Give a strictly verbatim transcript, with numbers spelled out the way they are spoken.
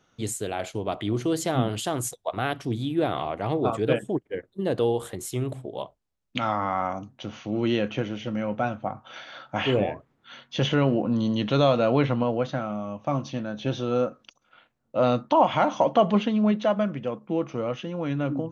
意思来说吧，比如说嗯像上次我妈住医院啊，然后我啊，觉得对。护士真的都很辛苦。那这服务业确实是没有办法，哎，对，我其实我你你知道的，为什么我想放弃呢？其实，呃，倒还好，倒不是因为加班比较多，主要是因为呢公